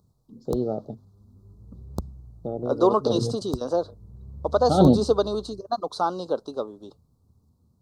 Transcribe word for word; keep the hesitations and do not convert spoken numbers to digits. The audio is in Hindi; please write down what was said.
सही बात है। दोनों टेस्टी चीज है सर, और पता है सूजी से बनी हुई चीज है ना नुकसान नहीं करती कभी भी।